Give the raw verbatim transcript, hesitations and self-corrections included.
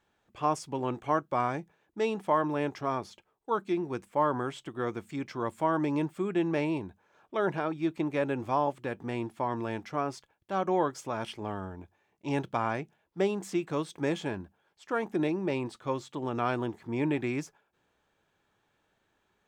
Possible in part by Maine Farmland Trust, working with farmers to grow the future of farming and food in Maine. Learn how you can get involved at maine farmland trust dot org slash learn. And by Maine Seacoast Mission, strengthening Maine's coastal and island communities